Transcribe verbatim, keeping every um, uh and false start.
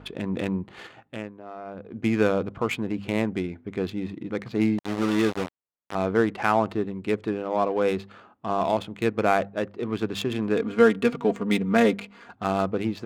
and and and uh, be the, the person that he can be, because he's, like I say, he really is a uh, very talented and gifted in a lot of ways. Uh, awesome kid, but I, I it was a decision that was very difficult for me to make. Uh, but he's